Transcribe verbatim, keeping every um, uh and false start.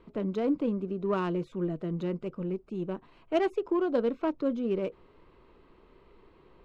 tangente individuale sulla tangente collettiva, era sicuro d'aver fatto agire